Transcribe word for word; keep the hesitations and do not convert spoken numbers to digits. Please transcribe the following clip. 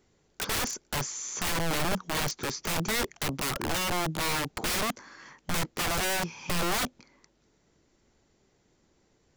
Class assignment was to study about Len Bol Quan, Natalie Hemick,